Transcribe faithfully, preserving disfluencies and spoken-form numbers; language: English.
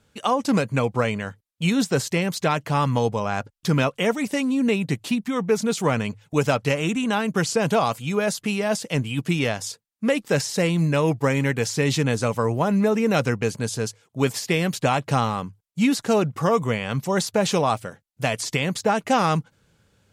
The ultimate no-brainer. Use the Stamps dot com mobile app to mail everything you need to keep your business running with up to eighty-nine percent off U S P S and U P S. Make the same no-brainer decision as over one million other businesses with Stamps dot com. Use code PROGRAM for a special offer. That's Stamps dot com.